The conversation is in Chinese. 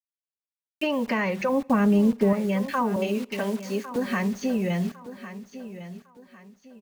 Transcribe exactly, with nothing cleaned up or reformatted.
并改中华民国年号为成吉思汗纪元。